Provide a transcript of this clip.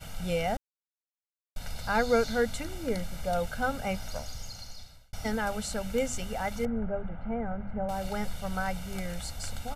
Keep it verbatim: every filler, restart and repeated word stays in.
Yes. I wrote her two years ago, come April. And I was so busy, I didn't go to town till I went for my year's supply.